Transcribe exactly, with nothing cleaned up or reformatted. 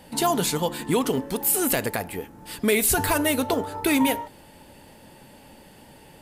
睡觉的时候有种不自在的感觉，每次看那个洞对面